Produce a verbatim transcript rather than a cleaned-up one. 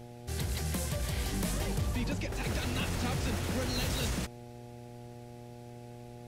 He does get tagged down. Matt Thompson, relentless.